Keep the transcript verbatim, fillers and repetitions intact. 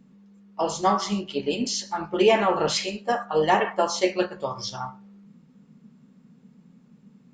Els nous inquilins amplien el recinte al llarg del segle catorze.